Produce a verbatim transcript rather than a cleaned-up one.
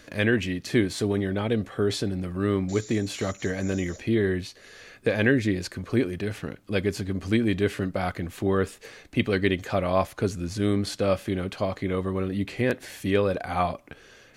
energy too. So when you're not in person in the room with the instructor and then your peers, the energy is completely different. Like it's a completely different back and forth. People are getting cut off because of the Zoom stuff, you know, talking over one another. You can't feel it out